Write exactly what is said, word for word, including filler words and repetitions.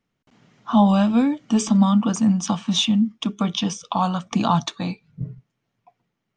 However, this amount was insufficient to purchase all of the Otway.